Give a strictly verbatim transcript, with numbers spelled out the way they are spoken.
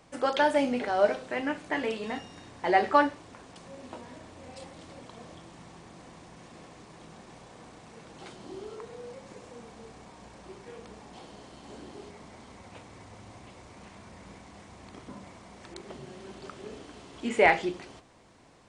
Gotas de indicador fenolftaleína al alcohol. Y se agita.